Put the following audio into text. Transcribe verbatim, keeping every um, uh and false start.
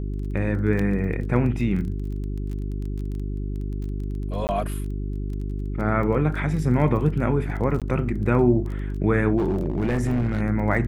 آه بتاون تيم. اه عارف. فبقول لك حاسس ان هو ضاغطنا قوي في حوار التارجت ده و... و... و... ولازم مواعيد